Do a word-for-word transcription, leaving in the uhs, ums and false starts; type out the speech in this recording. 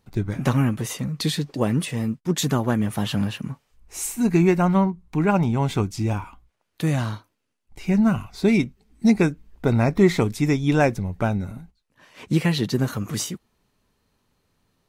对不对？当然不行，就是完全不知道外面发生了什么。四个月当中不让你用手机啊？对啊。天哪，所以那个本来对手机的依赖怎么办呢？一开始真的很不习惯。